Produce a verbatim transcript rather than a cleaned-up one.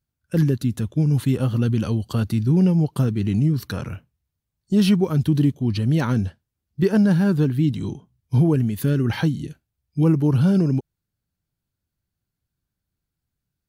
التي تكون في أغلب الأوقات دون مقابل يذكر. يجب أن تدركوا جميعا بأن هذا الفيديو هو المثال الحي والبرهان الم...